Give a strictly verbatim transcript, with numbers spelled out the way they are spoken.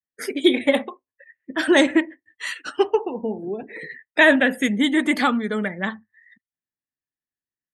อีกแล้ว อะไร โอ้โฮ การตัดสินที่ยุติธรรมอยู่ตรงไหนนะ?